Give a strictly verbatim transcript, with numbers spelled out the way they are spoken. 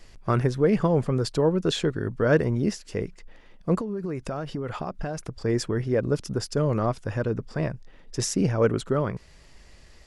On his way home from the store with the sugar, bread, and yeast cake, Uncle Wiggily thought he would hop past the place where he had lifted the stone off the head of the plant to see how it was growing.